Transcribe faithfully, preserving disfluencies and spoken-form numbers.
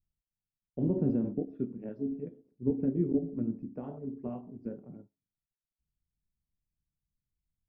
Omdat hij zijn bot verbrijzeld heeft, loopt hij nu rond met een titaniumplaat in zijn arm.